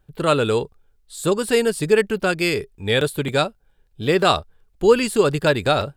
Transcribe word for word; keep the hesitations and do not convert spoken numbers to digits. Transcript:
చిత్రాలలో సొగసైన సిగరెత్తు తాగే నేరస్థుడిగా లేదా పోలీసు అధికారిగా.